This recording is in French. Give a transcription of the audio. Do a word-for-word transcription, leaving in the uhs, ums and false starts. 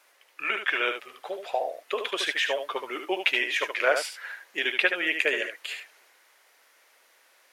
Le club comprend d'autres sections comme le hockey sur glace et le canoë-kayak.